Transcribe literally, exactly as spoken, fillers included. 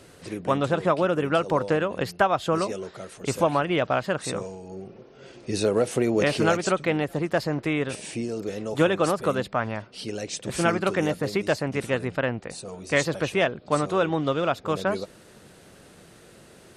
Cuando Sergio Agüero dribló al portero, estaba solo y fue amarilla para Sergio. Es un árbitro que necesita sentir, yo le conozco de España, es un árbitro que necesita sentir que es diferente, que es especial. Cuando todo el mundo ve las cosas,